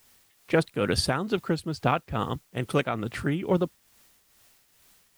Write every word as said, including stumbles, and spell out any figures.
Just go to sounds of christmas dot com and click on the tree or the